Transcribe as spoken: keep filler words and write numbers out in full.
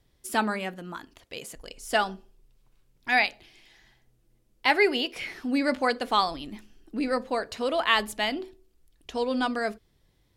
summary of the month, basically. So, all right. Every week, we report the following. We report total ad spend, total number of